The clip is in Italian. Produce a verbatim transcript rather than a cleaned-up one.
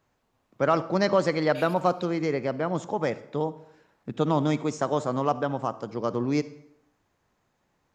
Però alcune cose che gli abbiamo fatto vedere, che abbiamo scoperto, ho detto no, noi questa cosa non l'abbiamo fatta, ha giocato lui e